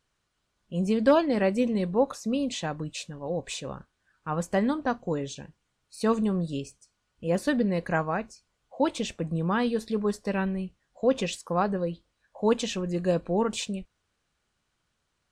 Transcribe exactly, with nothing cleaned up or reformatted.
Индивидуальный родильный бокс меньше обычного, общего, а в остальном такой же. Все в нем есть. И особенная кровать. Хочешь, поднимай ее с любой стороны, хочешь, складывай, хочешь, выдвигай поручни.